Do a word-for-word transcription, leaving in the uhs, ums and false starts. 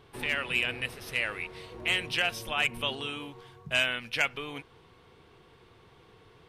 fairly unnecessary. And just like Valoo, um, Jabu